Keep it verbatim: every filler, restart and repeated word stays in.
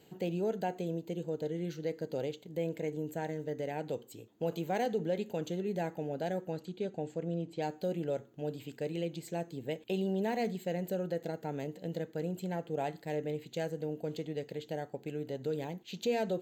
anterior datei emiterii hotărârii judecătorești de încredințare în vederea adopției. Motivarea dublării concediului de acomodare o constituie, conform inițiatorilor modificării legislative, eliminarea diferențelor de tratament între părinții naturali care beneficiază de un concediu de creștere a copilului de doi ani și cei adoptați